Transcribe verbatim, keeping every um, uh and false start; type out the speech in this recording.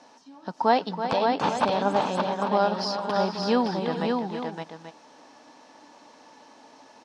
A quei intent serva el cuors review da me.